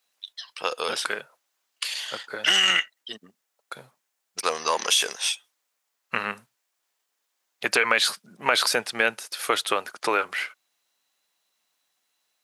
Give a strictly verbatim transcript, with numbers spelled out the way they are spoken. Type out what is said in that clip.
Ok. Ok. Ok. Lembro-me de algumas cenas. Uhum. Então, mais, mais recentemente, tu foste onde que te lembres?